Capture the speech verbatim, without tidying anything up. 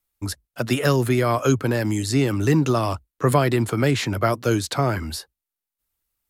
at the L V R Open Air Museum Lindlar provide information about those times.